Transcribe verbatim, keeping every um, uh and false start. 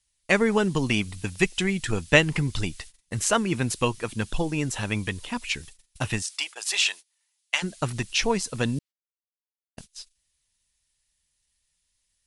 Everyone believed the victory to have been complete, and some even spoke of Napoleon's having been captured, of his deposition, and of the choice of a new